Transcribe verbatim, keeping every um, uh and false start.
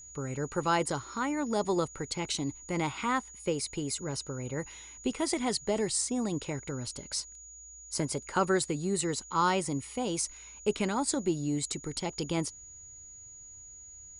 respirator provides a higher level of protection than a half-facepiece respirator because it has better sealing characteristics. Since it covers the user's eyes and face, it can also be used to protect against